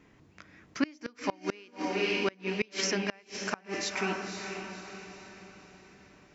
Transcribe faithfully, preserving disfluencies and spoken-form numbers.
Please look for Wade when you reach Sungai Kadut Street.